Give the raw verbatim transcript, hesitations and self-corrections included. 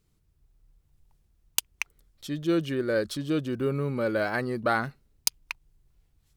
Tsi dzodzoe le tsi dzodzoeɖonu me le anyigba.